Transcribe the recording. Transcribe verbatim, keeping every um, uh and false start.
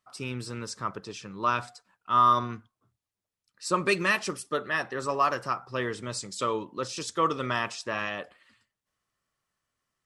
teams in this competition left. Um, some big matchups, but Matt, there's a lot of top players missing. So let's just go to the match that